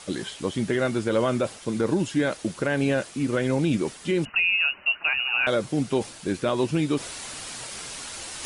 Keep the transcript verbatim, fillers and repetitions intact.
Los integrantes de la banda son de Rusia, Ucrania y Reino Unido. James al punto de Estados Unidos.